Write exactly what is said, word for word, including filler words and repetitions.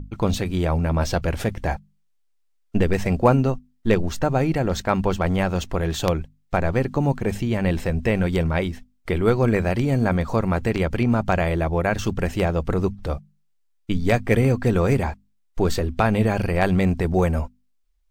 conseguía una masa perfecta. De vez en cuando, le gustaba ir a los campos bañados por el sol para ver cómo crecían el centeno y el maíz, que luego le darían la mejor materia prima para elaborar su preciado producto. Y ya creo que lo era, pues el pan era realmente bueno.